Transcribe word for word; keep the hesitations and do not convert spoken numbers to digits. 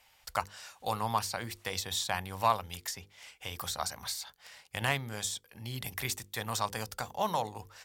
jotka on omassa yhteisössään jo valmiiksi heikossa asemassa. Ja näin myös niiden kristittyjen osalta, jotka on ollut